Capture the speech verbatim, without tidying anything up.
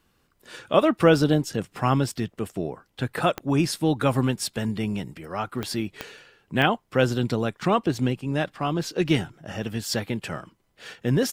Other presidents have promised it before, to cut wasteful government spending and bureaucracy. Now, President-elect Trump is making that promise again ahead of his second term. And this